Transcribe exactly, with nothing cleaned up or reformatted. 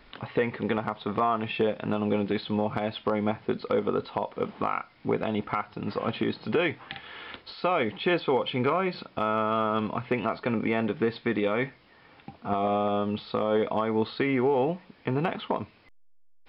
I think I'm going to have to varnish it, and then I'm going to do some more hairspray methods over the top of that with any patterns that I choose to do. So, cheers for watching, guys. Um, I think that's going to be the end of this video. Um, so I will see you all in the next one.